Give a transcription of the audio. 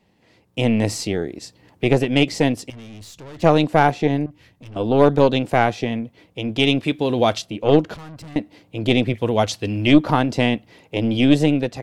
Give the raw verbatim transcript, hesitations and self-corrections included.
in this series, because it makes sense in a storytelling fashion, in a lore building fashion, in getting people to watch the old content, in getting people to watch the new content, and using the technology